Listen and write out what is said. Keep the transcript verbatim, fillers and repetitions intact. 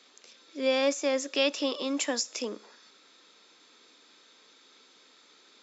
This is getting interesting.